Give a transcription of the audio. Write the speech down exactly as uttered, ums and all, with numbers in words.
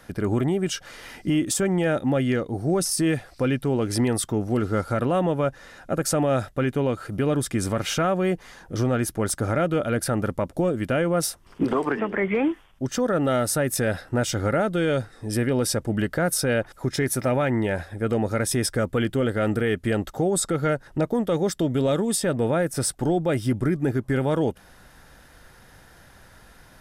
Петр Гурневіч. І сёння мае госці, палітолог з Менску Вольга Харламова, а таксама палітолог беларускі з Варшавы, журналіст Польскага радыё Александр Папко. Вітаю вас. Добрый день. Добрый день. Учора на сайце нашага радыё з'явілася публікацыя, хутчэй цытавання вядомага расійскага палітолага Андрэя Пенткоўскага наконт таго, што ў Беларусі адбываецца спроба гібрыднага перавароту.